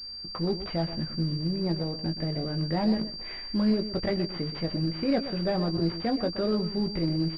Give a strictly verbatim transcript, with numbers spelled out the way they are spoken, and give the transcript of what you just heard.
Клуб частных мнений. Меня зовут Наталья Лангамер. Мы по традиции в вечернем эфире обсуждаем одну из тем, которую в утреннем